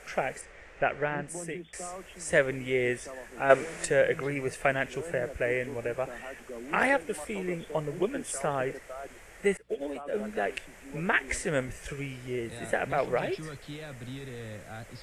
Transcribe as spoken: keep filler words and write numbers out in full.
tracks that ran six, seven years um, to agree with financial fair play and whatever. I have the feeling on the women's side, there's always only like maximum three years. Is that about right?